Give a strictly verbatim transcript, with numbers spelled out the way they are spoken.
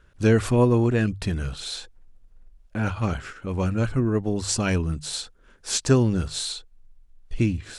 There followed emptiness, a hush of unutterable silence, stillness, peace.